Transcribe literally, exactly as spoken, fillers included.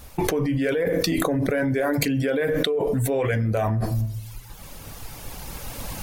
Il gruppo di dialetti comprende anche il dialetto Volendam.